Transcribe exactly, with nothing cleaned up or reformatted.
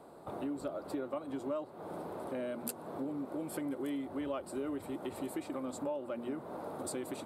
use that to your advantage as well. Um, one one thing that we, we like to do, if you if you're fishing on a small venue, let's say you're fishing